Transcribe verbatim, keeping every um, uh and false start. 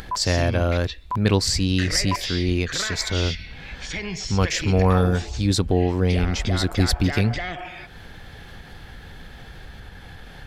It's at uh, middle C, C three. It's just a much more usable range, musically speaking.